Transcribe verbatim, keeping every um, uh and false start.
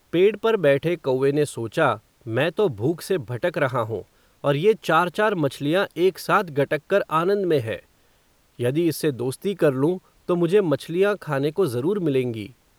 पेड़ पर बैठे कौए ने सोचा, मैं तो भूख से भटक रहा हूँ, और ये चार चार मछलियाँ एक साथ गटक कर आनंद में है. यदि इससे दोस्ती कर लूँ, तो मुझे मछलियाँ खाने को ज़रूर मिलेंगी.